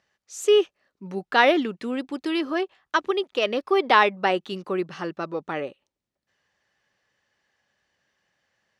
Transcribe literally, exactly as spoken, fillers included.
ছিঃ! বোকাৰে লুতুৰি পুতুৰি হৈ আপুনি কেনেকৈ ডাৰ্ট বাইকিং কৰি ভাল পাব পাৰে?